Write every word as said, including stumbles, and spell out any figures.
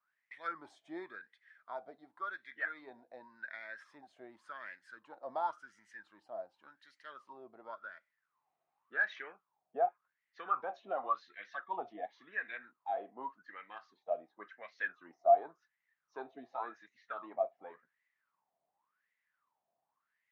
diploma student, uh, but you've got a degree yeah. in, in uh, sensory science, so a master's in sensory science. Do you want to just tell us a little bit about that? Yeah, sure. Yeah. So my bachelor was uh, psychology, actually, and then I moved into my master's studies, which was sensory science. Sensory science is the study about flavor.